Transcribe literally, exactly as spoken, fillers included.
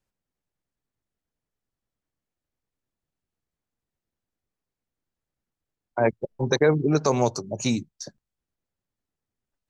انت كده بتقول لي طماطم اكيد.